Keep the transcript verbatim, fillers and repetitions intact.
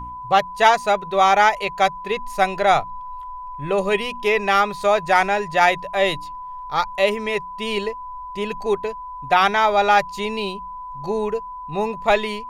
बच्चासभ द्वारा एकत्रित संग्रह, लोहड़ी के नामसँ जानल जाइत अछि आ एहिमे तिल, तिलकुट, दानावला चीनी, गुड़, मूंगफली